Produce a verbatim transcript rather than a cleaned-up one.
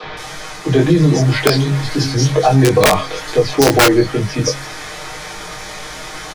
Unter diesen Umständen ist nicht angebracht, das Vorbeugeprinzip